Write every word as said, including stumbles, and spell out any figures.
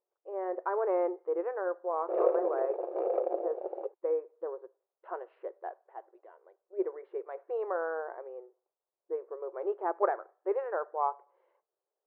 And I went in, they did a nerve block on my leg, because they there was a ton of shit that had to be done. Like, we had to reshape my femur, I mean, they removed my kneecap, whatever. They did a nerve block,